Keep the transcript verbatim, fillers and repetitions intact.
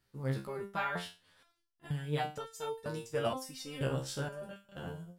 Where's it going paars. Uh, ja, dat zou ik dan niet willen adviseren als uh, uh,